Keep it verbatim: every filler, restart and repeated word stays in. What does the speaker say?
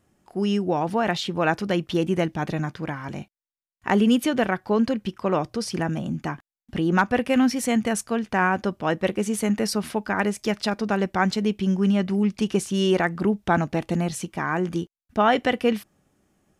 cui uovo era scivolato dai piedi del padre naturale. All'inizio del racconto il piccolo Otto si lamenta, prima perché non si sente ascoltato, poi perché si sente soffocare schiacciato dalle pance dei pinguini adulti che si raggruppano per tenersi caldi, poi perché il